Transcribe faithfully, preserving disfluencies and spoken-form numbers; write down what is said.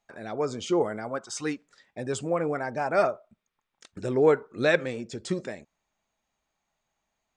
And I wasn't sure, and I went to sleep. And this morning when I got up, the Lord led me to two things.